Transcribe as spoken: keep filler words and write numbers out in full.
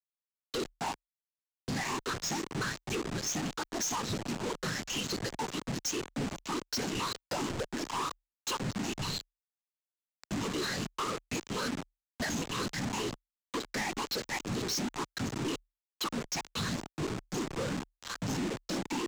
tự tại, là hấp dẫn mà nhiều người dân có được giáo dục của khi dịch bệnh covid mười chín phát triển mạnh trong đất nước trong ngày này. Một ngày ở Việt Nam đã một tháng tháng này, tất cả đã trở thành những sinh hoạt thường niên trong trạng thái tự vấn và một trong những